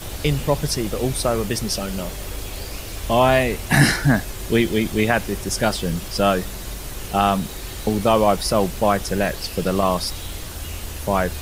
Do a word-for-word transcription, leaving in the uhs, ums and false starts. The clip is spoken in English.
in property, but also a business owner? I we, we we had this discussion. So, um, although I've sold buy-to-lets for the last five